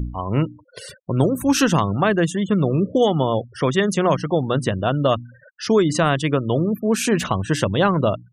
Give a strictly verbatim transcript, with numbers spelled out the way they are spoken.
农夫市场卖的是一些农货吗？首先请老师给我们简单的说一下这个农夫市场是什么样的，